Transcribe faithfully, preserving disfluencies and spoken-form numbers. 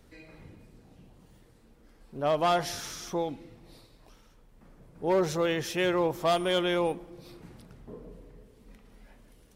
na vašu užu i širu familiju